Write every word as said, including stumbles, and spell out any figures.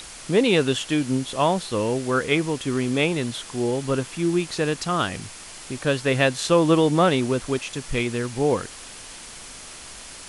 Many of the students also were able to remain in school but a few weeks at a time because they had so little money with which to pay their board.